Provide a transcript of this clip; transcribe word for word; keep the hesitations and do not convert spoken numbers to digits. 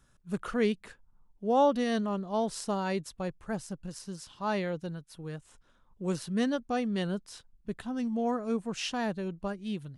The creek, walled in on all sides by precipices higher than its width, was minute by minute becoming more overshadowed by evening.